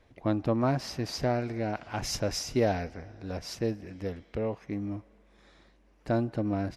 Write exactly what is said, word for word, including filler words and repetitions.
Cuanto más se salga a saciar la sed del prójimo, tanto más